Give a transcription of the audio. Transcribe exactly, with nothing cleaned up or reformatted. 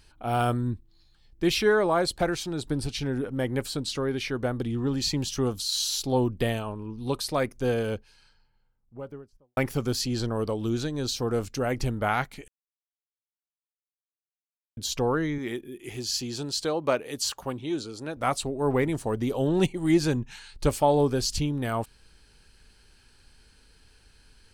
Um, this year, Elias Pettersson has been such a magnificent story this year, Ben, but he really seems to have slowed down. Looks like the whether it's the length of the season or the losing has sort of dragged him back. Story, his season still, but it's Quinn Hughes, isn't it? That's what we're waiting for. The only reason to follow this team now